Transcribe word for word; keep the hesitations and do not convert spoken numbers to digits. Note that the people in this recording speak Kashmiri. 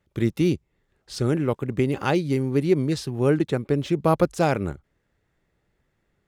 پریتی! سٲنۍ لۄکٕٹ بیٚنہ آیہ ییٚمہ ؤریہ مس ورلڈ چیمپین شپ باپت ژارنہٕ۔